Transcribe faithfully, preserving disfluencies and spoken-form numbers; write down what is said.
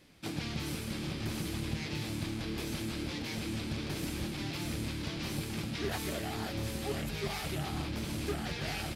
La querés, pues vaya,